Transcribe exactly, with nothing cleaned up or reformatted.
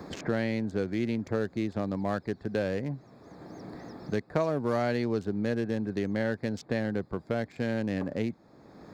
strains of eating turkeys on the market today. The color variety was admitted into the American Standard of Perfection in